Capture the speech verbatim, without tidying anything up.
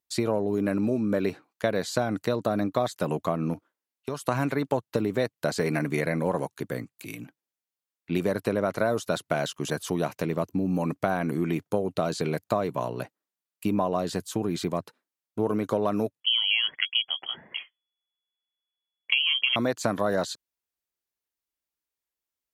siroluinen mummeli, kädessään keltainen kastelukannu, josta hän ripotteli vettä seinän vieren orvokkipenkkiin. Livertelevät räystäspääskyset sujahtelivat mummon pään yli poutaiselle taivaalle. Kimalaiset surisivat, nurmikolla nuk... Metsän rajas